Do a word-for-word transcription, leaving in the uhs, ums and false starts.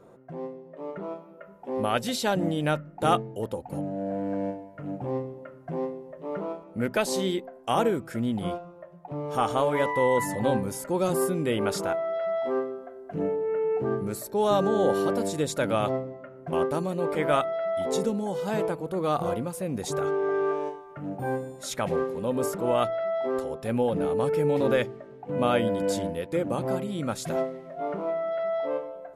マジシャンになった男。昔ある国に母親とその息子が住んでいました。息子はもう二十歳でしたが、頭の毛が一度も生えたことがありませんでした。しかもこの息子はとても怠け者で、毎日寝てばかりいました。